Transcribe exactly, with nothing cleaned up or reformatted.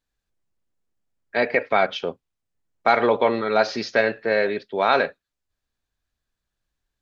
E che faccio? Parlo con l'assistente virtuale?